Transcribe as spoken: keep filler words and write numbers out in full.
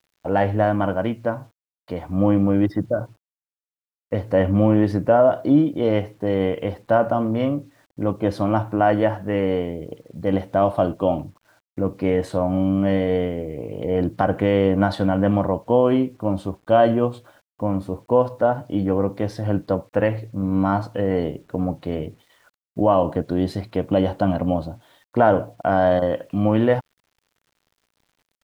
la isla de Margarita, que es muy, muy visitada. Esta es muy visitada y este, está también lo que son las playas de, del estado Falcón, lo que son eh, el Parque Nacional de Morrocoy con sus cayos, con sus costas y yo creo que ese es el top tres más eh, como que, wow, que tú dices qué playas tan hermosas. Claro, eh, muy lejos.